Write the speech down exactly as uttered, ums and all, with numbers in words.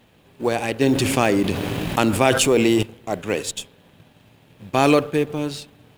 were identified and virtually addressed. Ballot papers,